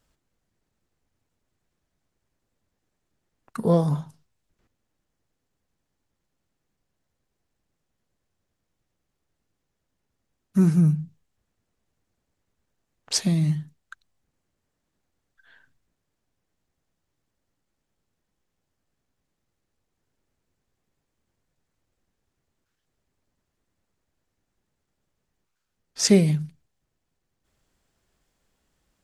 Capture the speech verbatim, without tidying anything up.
Wow. Ujú. Sí. Sí.